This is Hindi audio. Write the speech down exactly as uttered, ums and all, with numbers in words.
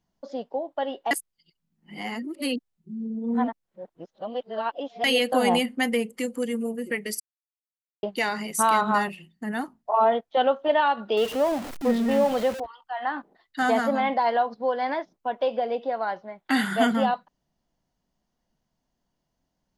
सीखो पर ये कोई नहीं, मैं देखती हूँ पूरी मूवी फिर क्या है इसके हाँ, अंदर हाँ. है ना। और चलो फिर आप देख लो, कुछ भी हो मुझे फोन करना। हाँ, जैसे हाँ, मैंने डायलॉग्स बोले ना फटे गले की आवाज में, वैसे आप